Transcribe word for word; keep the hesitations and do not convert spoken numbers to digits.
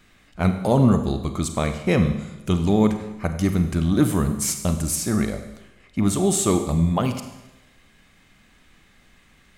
and honourable, because by him the Lord had given deliverance unto Syria. He was also a mighty